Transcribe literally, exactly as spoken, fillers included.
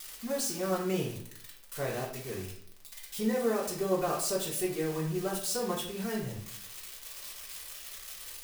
"Mercy on me!" cried out the goody. "He never ought to go about such a figure when he left so much behind him."